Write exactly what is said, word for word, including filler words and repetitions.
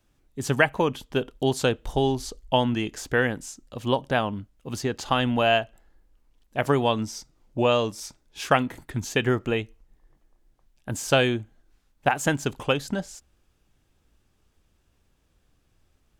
It's a record that also pulls on the experience of lockdown. Obviously a time where everyone's worlds shrunk considerably. And so that sense of closeness